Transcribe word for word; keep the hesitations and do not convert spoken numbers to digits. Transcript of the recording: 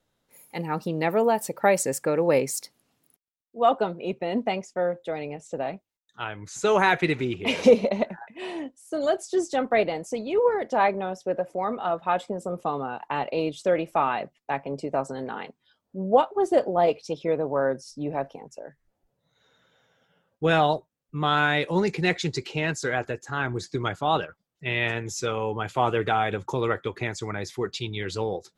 and how he never lets a crisis go to waste. Welcome, Ethan. Thanks for joining us today. I'm so happy to be here. So let's just jump right in. So you were diagnosed with a form of Hodgkin's lymphoma at age thirty-five back in two thousand nine. What was it like to hear the words, "You have cancer"? Well, my only connection to cancer at that time was through my father. And so my father died of colorectal cancer when I was fourteen years old.